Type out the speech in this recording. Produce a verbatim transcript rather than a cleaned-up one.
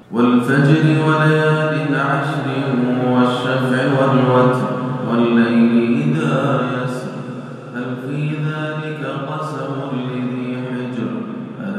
والفجر وليال عشر والشفع والوتر والليل إذا يسر هل في ذلك قسم لذي